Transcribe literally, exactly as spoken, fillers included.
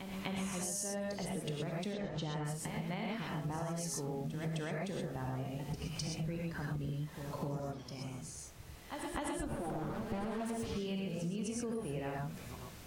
and has served as the Director of Jazz at Manhattan Ballet School, Director of Ballet at the Contemporary Company Corps of Dance. As a performer, Bell has appeared in musical theatre,